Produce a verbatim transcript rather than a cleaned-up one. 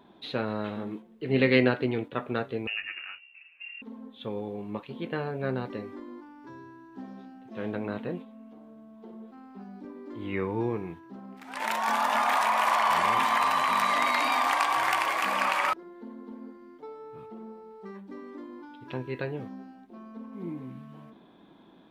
sa inilagay natin yung trap natin. So, makikita nga natin. Turn lang natin. Yun. Kitang-kita nyo.